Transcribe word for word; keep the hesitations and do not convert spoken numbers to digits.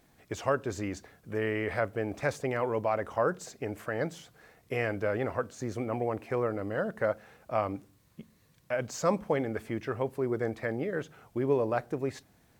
is heart disease. They have been testing out robotic hearts in France, and uh, you know, heart disease is the number one killer in America. Um, at some point in the future, hopefully within ten years, we will electively